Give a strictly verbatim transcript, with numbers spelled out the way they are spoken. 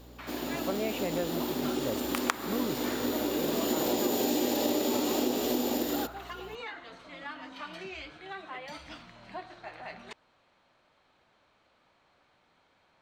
Исполняющий обязанности председателя.